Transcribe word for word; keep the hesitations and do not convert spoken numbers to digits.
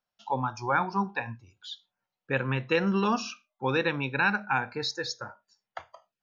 com a jueus autèntics, permetent-los poder emigrar a aquest estat.